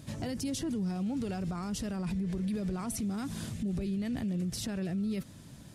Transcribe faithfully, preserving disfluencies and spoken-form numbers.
التي يشهدها منذ الأربع عشر لحبيب بورقيبة بالعاصمة، مبينا أن الانتشار الأمني